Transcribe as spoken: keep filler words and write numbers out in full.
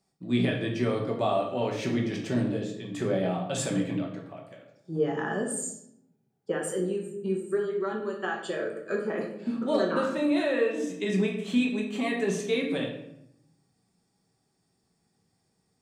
we had the joke about, oh, should we just turn this into a, uh, a semiconductor podcast? Yes. Yes, and you've you've really run with that joke. Okay. Well, the thing is, is we keep we can't escape it.